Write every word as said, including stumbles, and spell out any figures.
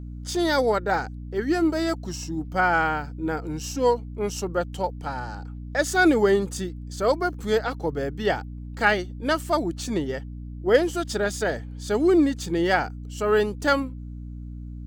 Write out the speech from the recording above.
Chinya woda ewiem beye kusu pa na nsuo nso beto pa. Esane wenti se wobepue akoba bia kai na fa wo chineye. We nso kire se se wunni chineye a sori ntem